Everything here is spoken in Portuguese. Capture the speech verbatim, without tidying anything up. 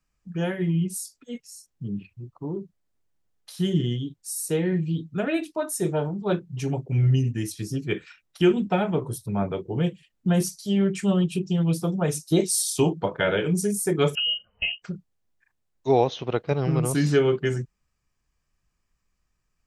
Gary específico que serve. Na verdade, pode ser, vai, vamos falar de uma comida específica que eu não estava acostumado a comer, mas que ultimamente eu tenho gostado mais, que é sopa, cara. Eu não sei se você gosta, Gosto pra caramba, não sei se é nossa. uma coisa.